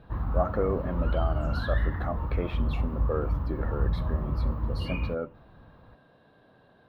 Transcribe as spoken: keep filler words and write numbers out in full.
Rocco and Madonna suffered complications from the birth due to her experiencing placenta